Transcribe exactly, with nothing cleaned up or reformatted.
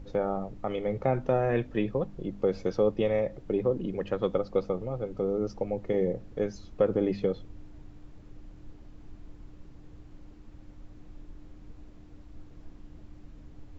O sea, a mí me encanta el frijol y pues eso tiene frijol y muchas otras cosas más, entonces es como que es súper delicioso.